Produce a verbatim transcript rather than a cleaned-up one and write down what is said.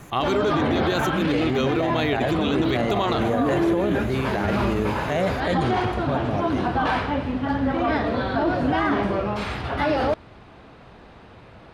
അവരുടെ വിദ്യാഭ്യാസത്തെ നിങ്ങൾ ഗൗരവമായി എടുക്കുന്നില്ലെന്ന് വ്യക്തമാണ്.